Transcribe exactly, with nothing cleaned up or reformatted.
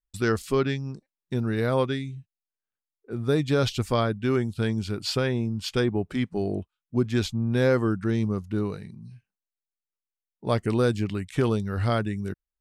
their footing in reality, they justify doing things that sane, stable people would just never dream of doing, like allegedly killing or hiding their